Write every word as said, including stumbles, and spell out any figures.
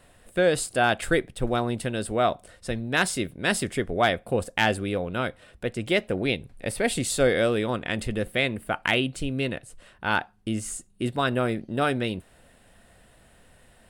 first uh, trip to Wellington as well. So massive, massive trip away, of course, as we all know. But to get the win, especially so early on, and to defend for eighty minutes, uh, is is by no no mean.